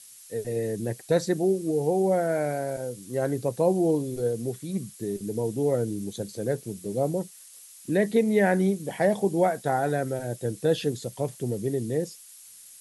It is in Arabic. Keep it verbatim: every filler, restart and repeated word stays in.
آه، نكتسبه، وهو يعني تطور مفيد لموضوع المسلسلات والدراما. لكن يعني هياخد وقت على ما تنتشر ثقافته ما بين الناس.